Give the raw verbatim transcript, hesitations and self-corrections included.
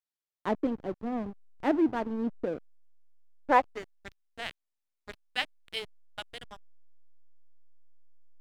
I think, again, everybody needs to practice respect. Respect is a minimum.